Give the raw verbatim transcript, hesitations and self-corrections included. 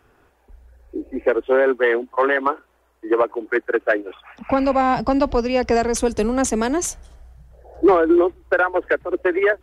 y si se resuelve un problema, ya va a cumplir tres años. ¿Cuándo va, cuándo podría quedar resuelto? ¿En unas semanas? No, nos esperamos catorce días